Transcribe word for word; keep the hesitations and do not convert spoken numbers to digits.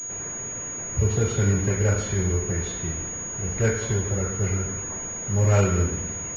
procesem integracji europejskiej, refleksji o charakterze moralnym.